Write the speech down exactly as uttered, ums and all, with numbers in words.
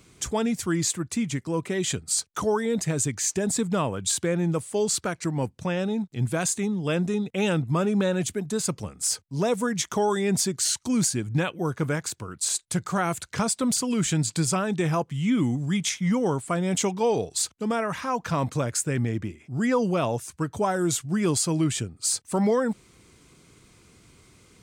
twenty-three strategic locations. Corient has extensive knowledge spanning the full spectrum of planning, investing, lending, and money management disciplines. Leverage Corient's exclusive network of experts to craft custom solutions designed to help you reach your financial goals, no matter how complex they may be. Real wealth requires real solutions. For more information,